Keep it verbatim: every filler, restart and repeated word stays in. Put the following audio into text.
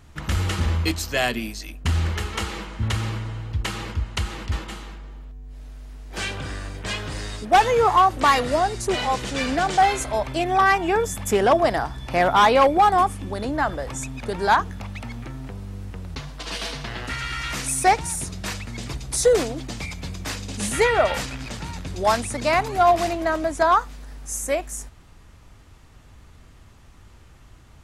It's that easy. Whether you're off by one, two, or three numbers or in line, you're still a winner. Here are your one-off winning numbers. Good luck. Six, two, zero. Once again, your winning numbers are six,